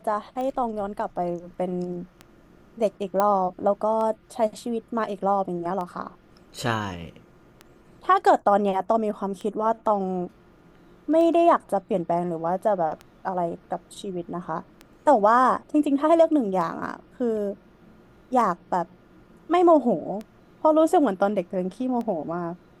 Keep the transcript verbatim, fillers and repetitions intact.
จะให้ตองย้อนกลับไปเป็นเด็กอีกรอบแล้วก็ใช้ชีวิตมาอีกรอบอย่างเงี้ยเหรอคะใช่ถ้าเกิดตอนเนี้ยตองมีความคิดว่าตองไม่ได้อยากจะเปลี่ยนแปลงหรือว่าจะแบบอะไรกับชีวิตนะคะแต่ว่าจริงๆถ้าให้เลือกหนึ่งอย่างอ่ะคืออยากแบบไม่โมโหเพราะรู้สึกเหมือนตอนเด็กตัวเองขี้โมโหมาก